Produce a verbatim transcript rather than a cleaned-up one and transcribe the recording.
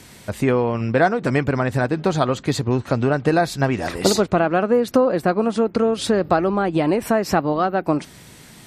verano y también permanecen atentos a los que se produzcan durante las Navidades. Bueno, pues para hablar de esto está con nosotros eh, Paloma Llaneza, es abogada con